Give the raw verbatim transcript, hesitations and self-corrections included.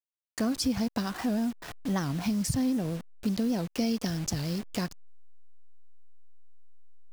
就好似喺八鄉南慶西路見到有雞蛋仔隔